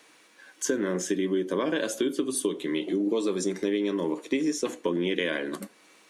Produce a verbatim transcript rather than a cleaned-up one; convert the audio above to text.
Цены на сырьевые товары остаются высокими, и угроза возникновения новых кризисов вполне реальна.